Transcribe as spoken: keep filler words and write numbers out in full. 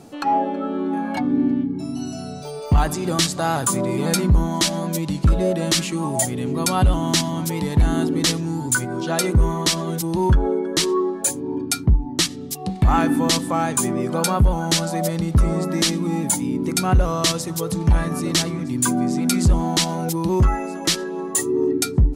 Party don't start, me the early morn, me the killer them show, me them come along, me the dance, me the move, me go shy you gone, go. Five for five, baby, got my phone, say many things they with me. Take my loss, say for tonight, say now you the make me sing this song, go.